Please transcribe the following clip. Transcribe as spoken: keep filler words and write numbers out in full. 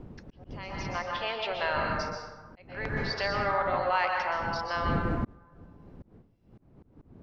Contains nicandronones, a group of steroidal lactones known